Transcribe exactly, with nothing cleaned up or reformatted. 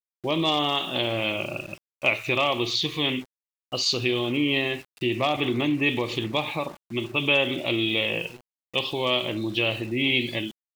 وما اعتراض السفن الصهيونية في باب المندب وفي البحر من قبل الأخوة المجاهدين